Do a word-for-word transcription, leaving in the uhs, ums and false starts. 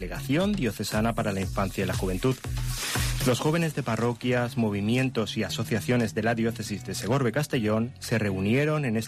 Delegación Diocesana para la Infancia y la Juventud. Los jóvenes de parroquias, movimientos y asociaciones de la Diócesis de Segorbe-Castellón se reunieron en este